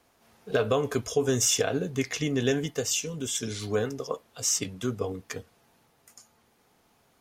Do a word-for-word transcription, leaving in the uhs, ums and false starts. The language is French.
La Banque provinciale décline l'invitation de se joindre à ces deux banques.